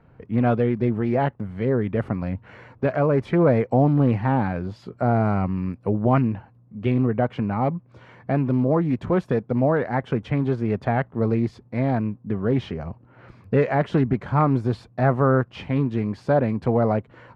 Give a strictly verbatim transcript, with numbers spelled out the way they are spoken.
You know, they, they react very differently. The L A two A only has um, a one gain reduction knob, and the more you twist it, the more it actually changes the attack, release, and the ratio. It actually becomes this ever-changing setting to where, like,